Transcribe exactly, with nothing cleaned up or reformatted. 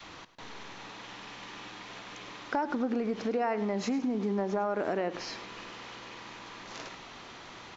как выглядит в реальной жизни динозавр рекс